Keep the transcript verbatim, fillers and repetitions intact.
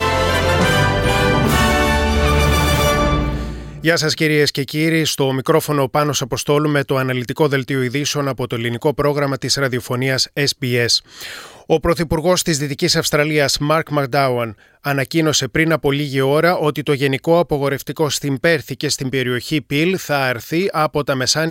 Γεια σας κυρίες και κύριοι, στο μικρόφωνο ο Πάνος Αποστόλου με το αναλυτικό δελτίο ειδήσεων από το ελληνικό πρόγραμμα της ραδιοφωνίας ες μπι ες. Ο Πρωθυπουργός της Δυτικής Αυστραλίας, Μάρκ Μακντάουαν, ανακοίνωσε πριν από λίγη ώρα ότι το γενικό απογορευτικό στην Πέρθη και στην περιοχή Πιλ θα αρθεί από τα μεσάνυχτα